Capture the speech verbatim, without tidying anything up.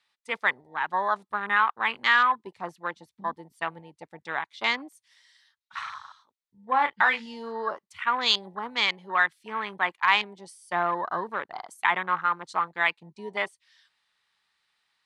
different level of burnout right now because we're just pulled in so many different directions. What are you telling women who are feeling like I'm just so over this? I don't know how much longer I can do this.